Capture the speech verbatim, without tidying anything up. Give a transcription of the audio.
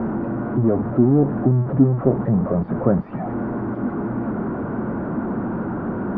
y obtuvo un triunfo en consecuencia.